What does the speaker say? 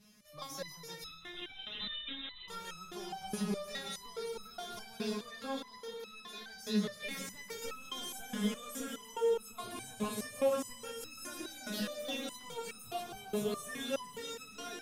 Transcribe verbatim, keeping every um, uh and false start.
Marseille.